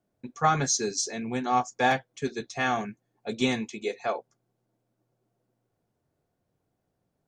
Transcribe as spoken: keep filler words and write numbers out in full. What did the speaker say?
promises and went off back to the town again to get help.